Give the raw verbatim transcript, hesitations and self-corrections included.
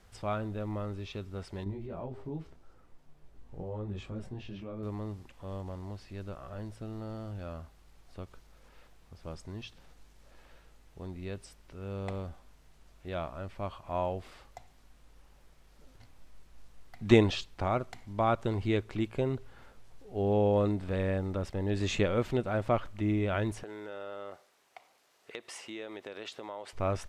Zwar indem man sich jetzt das Menü hier aufruft. Und ich weiß nicht, ich glaube, man, äh, man muss jede einzelne, ja, zack, das war's nicht. Und jetzt, äh, ja, einfach auf den Start-Button hier klicken. Und wenn das Menü sich hier öffnet, einfach die einzelnen Apps hier mit der rechten Maustaste